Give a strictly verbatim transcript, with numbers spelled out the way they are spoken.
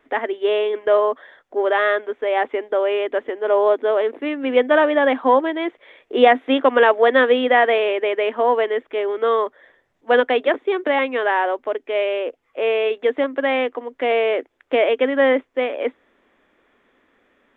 está riendo, curándose, haciendo esto, haciendo lo otro, en fin, viviendo la vida de jóvenes y así como la buena vida de, de, de jóvenes que uno, bueno, que yo siempre he añorado, porque eh, yo siempre como que, que he querido este, este